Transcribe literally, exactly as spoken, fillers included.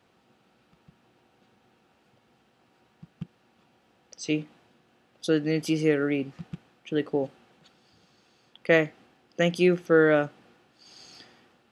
See? So then it's easier to read. It's really cool. Okay. Thank you for uh,